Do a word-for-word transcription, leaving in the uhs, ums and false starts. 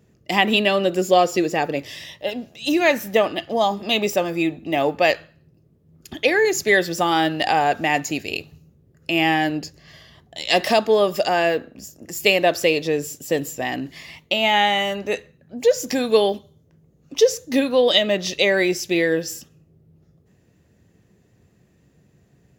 had he known that this lawsuit was happening. You guys don't know, well, maybe some of you know, but Aries Spears was on uh, Mad T V, and a couple of uh, stand-up stages since then. And just Google, just Google image Aries Spears.